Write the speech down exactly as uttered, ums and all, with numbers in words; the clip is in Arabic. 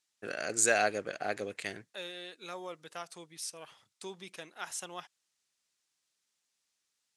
أجزاء عجب عجبك يعني؟ آآ الأول بتاع توبي الصراحة، توبي كان أحسن واحد.